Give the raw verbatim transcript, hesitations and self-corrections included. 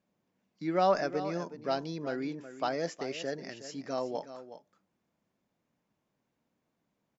Irau Avenue, Brani Marine Fire Station and Seagull Walk.